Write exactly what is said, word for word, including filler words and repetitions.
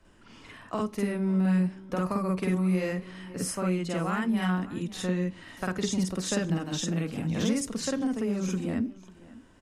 O tym, do kogo kieruje swoje działania i czy faktycznie jest potrzebna w naszym regionie. Że jest potrzebna, to ja już wiem.